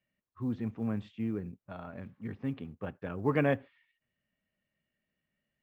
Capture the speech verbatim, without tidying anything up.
who's influenced you and uh, and your thinking. But uh, we're gonna